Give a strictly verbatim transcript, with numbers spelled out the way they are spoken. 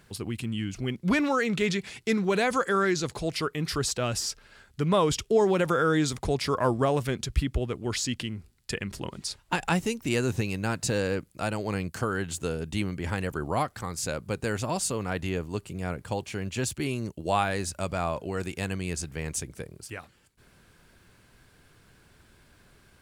that we can use when, when we're engaging in whatever areas of culture interest us the most, or whatever areas of culture are relevant to people that we're seeking to influence. I, I think the other thing, and not to, I don't want to encourage the demon behind every rock concept, but there's also an idea of looking out at culture and just being wise about where the enemy is advancing things. Yeah.